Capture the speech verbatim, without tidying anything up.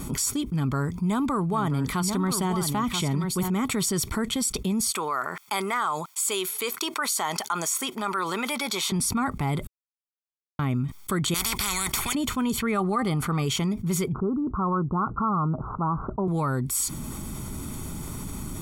Sleep Number, number one number, in customer number satisfaction in customer with mattresses purchased in-store. And now, save fifty percent on the Sleep Number Limited Edition Smart Bed. For J D Power twenty twenty-three award information, visit j d power dot com slash awards.